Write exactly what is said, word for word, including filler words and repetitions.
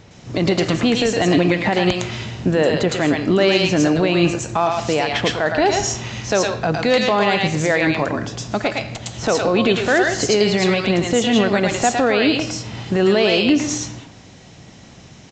into different pieces, and when you're cutting the different legs and the wings off the actual carcass. So a good bowie knife is very important. Okay, so what we do first is you're going to make an incision. We're going to separate the legs